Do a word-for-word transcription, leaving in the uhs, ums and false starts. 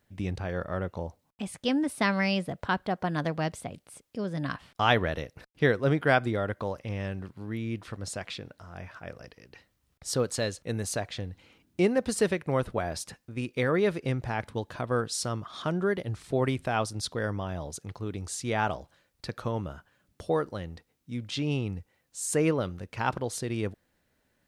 the entire article. I skimmed the summaries that popped up on other websites. It was enough. I read it. Here, let me grab the article and read from a section I highlighted. So it says in this section, in the Pacific Northwest, the area of impact will cover some one hundred forty thousand square miles, including Seattle, Tacoma, Portland, Eugene, Salem, the capital city of